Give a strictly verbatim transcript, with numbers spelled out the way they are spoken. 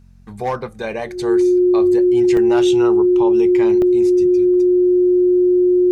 The Board of Directors of the International Republican Institute.